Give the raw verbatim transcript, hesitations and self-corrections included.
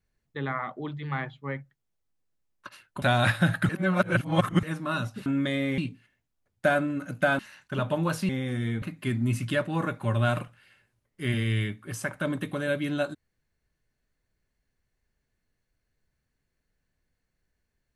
de la última de Shrek. O sea, es más, me tan, tan, te la pongo así, eh, que, que ni siquiera puedo recordar eh, exactamente cuál era bien la,